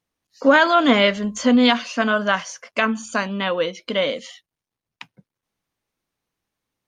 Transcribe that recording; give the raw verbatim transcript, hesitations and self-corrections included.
Gwelwn ef yn tynnu allan o'r ddesg gansen newydd gref.